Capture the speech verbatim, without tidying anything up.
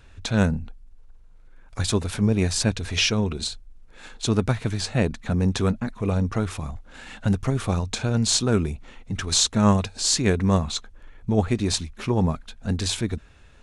turned. I saw the familiar set of his shoulders, saw the back of his head come into an aquiline profile, and the profile turned slowly into a scarred, seared mask, more hideously claw-marked and disfigured.